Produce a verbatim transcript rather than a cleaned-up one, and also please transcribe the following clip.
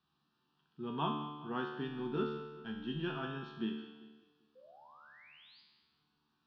Lemang, Rice Pin Noodles and Ginger Onions Beef.